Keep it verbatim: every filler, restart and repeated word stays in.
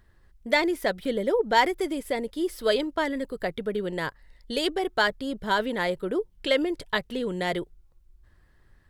దాని సభ్యులలో భారతదేశానికి స్వయంపాలనకు కట్టుబడి ఉన్న లేబర్ పార్టీ భావి నాయకుడు క్లెమెంట్ అట్లీ ఉన్నారు.